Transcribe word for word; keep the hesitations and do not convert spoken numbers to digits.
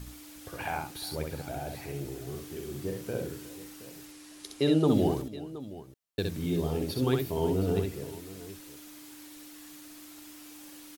Perhaps, like a bad hangover, it would get better. In the morning, in the morning, I'd beeline to my phone and I'd go.